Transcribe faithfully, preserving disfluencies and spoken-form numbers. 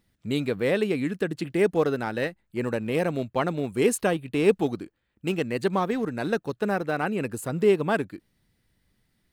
நீங்க வேலைய இழுத்தடிச்சுக்கிட்டே போறதுனால என்னோட நேரமும் பணமும் வேஸ்ட் ஆயிக்கிட்டே போகுது. நீங்க நெஜமாவே ஒரு நல்ல கொத்தனார் தானான்னு எனக்கு சந்தேகமா இருக்கு.